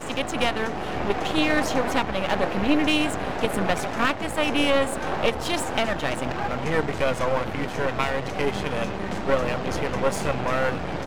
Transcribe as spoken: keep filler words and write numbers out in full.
To get together with peers, hear what's happening in other communities, get some best practice ideas. It's just energizing. I'm here because I want a future in higher education, and really I'm just here to listen and learn.